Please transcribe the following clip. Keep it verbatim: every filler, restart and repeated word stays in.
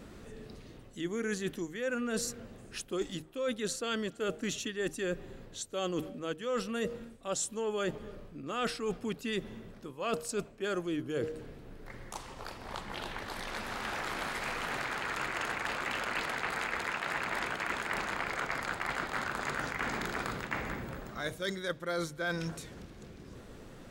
и выразить уверенность, что итоги саммита тысячелетия станут надежной основой нашего пути в двадцать первый век. I thank the President